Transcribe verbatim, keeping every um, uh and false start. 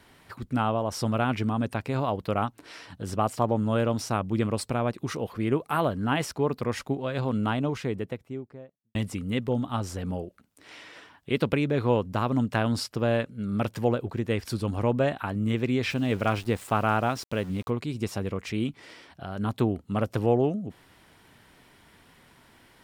chutnával a som rád, že máme takého autora. S Václavom Neuerom sa budem rozprávať už o chvíľu, ale najskôr trošku o jeho najnovšej detektívke Medzi nebom a zemou. Je to príbeh o dávnom tajomstve, mŕtvole ukrytej v cudzom hrobe a nevyriešenej vražde farára spred niekoľkých desaťročí. Na tú mŕtvolu